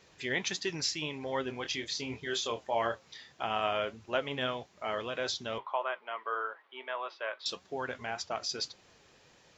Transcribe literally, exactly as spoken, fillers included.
If you're interested in seeing more than what you've seen here so far, uh, let me know or let us know. Call that number, email us at support at mass dot system.